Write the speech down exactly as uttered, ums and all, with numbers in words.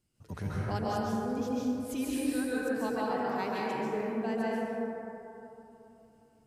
Okay. Und nicht zielführend, es kommen keine Hinweise.